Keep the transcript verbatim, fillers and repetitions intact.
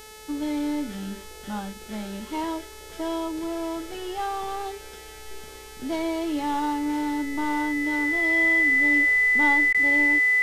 Many must they help the world beyond. They are among the living, but their